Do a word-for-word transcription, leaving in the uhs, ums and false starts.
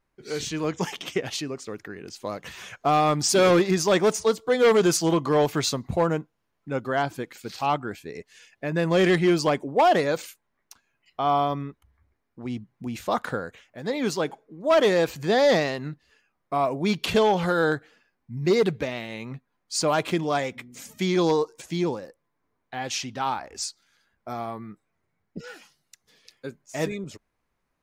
She looked like, yeah, she looks North Korean as fuck. Um, so he's like, let's let's bring over this little girl for some pornographic photography. And then later he was like, what if um, we we fuck her? And then he was like, what if then uh, we kill her mid bang so I can like feel feel it as she dies. Um, it and, seems